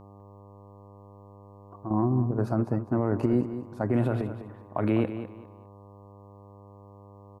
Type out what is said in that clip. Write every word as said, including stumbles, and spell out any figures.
Ah, interesante. No, porque aquí, o sea, aquí no es así. Aquí